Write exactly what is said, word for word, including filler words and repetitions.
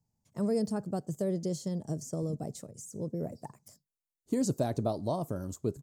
And we're going to talk about the third edition of Solo by Choice. We'll be right back. Here's a fact about law firms with